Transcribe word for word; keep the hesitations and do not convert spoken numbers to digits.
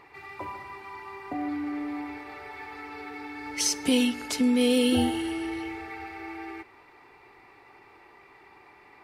Speak to me.